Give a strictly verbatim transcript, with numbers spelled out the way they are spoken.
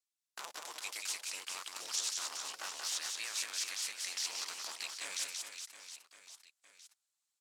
Kaupunki keksittiin tuhatkuusisataaluvun alussa ja pian se myös keksittiin Suomen kotiin.